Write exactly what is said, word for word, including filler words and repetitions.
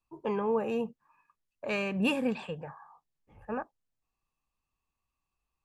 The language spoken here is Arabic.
ان هو ايه، آه بيهري الحاجه. فاهمه؟